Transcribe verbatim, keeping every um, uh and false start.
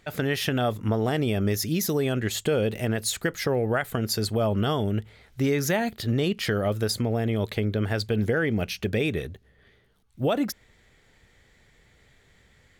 definition of millennium is easily understood and its scriptural reference is well known, the exact nature of this millennial kingdom has been very much debated. What exactly